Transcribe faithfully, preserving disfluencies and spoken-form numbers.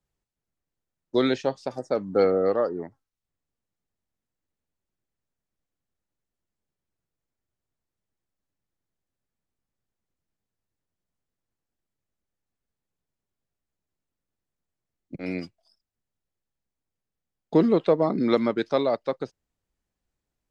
كل شخص حسب آه، رأيه. مم. كله طبعا لما بيطلع الطاقة